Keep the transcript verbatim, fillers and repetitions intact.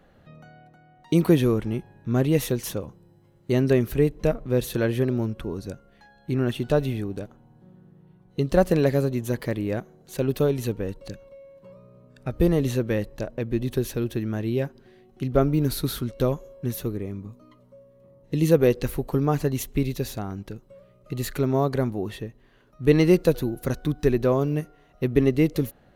In quei giorni Maria si alzò e andò in fretta verso la regione montuosa, in una città di Giuda. Entrata nella casa di Zaccaria, salutò Elisabetta. Appena Elisabetta ebbe udito il saluto di Maria, il bambino sussultò nel suo grembo. Elisabetta fu colmata di Spirito Santo ed esclamò a gran voce: «Benedetta tu fra tutte le donne e benedetto il